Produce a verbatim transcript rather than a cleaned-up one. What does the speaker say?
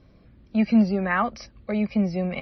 You can zoom out or you can zoom in.